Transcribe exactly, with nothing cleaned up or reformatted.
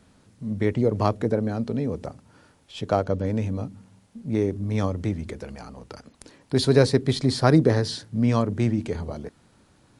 बेटी और बाप के दरमियान तो नहीं होता, शिकाका बैनहिमा ये मियाँ और बीवी के दरमियान होता है। तो इस वजह से पिछली सारी बहस मियाँ और बीवी के हवाले